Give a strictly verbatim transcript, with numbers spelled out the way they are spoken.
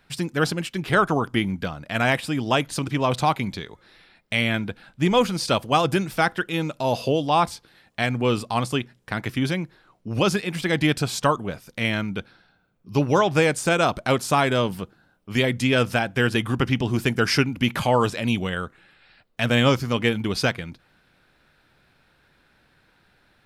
there was some interesting character work being done, and I actually liked some of the people I was talking to. And the emotion stuff, while it didn't factor in a whole lot and was honestly kind of confusing, was an interesting idea to start with. And the world they had set up outside of the idea that there's a group of people who think there shouldn't be cars anywhere, and then another thing they'll get into a second.